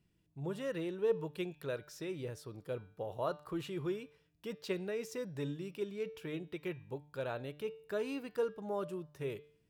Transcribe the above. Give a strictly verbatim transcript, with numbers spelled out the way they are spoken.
मुझे railway booking clerk से यह सुनकर बहुत खुशी हुई कि चेन्नई से दिल्ली के लिए ट्रेन टिकट बुक कराने के कई विकल्प मौजूद थे।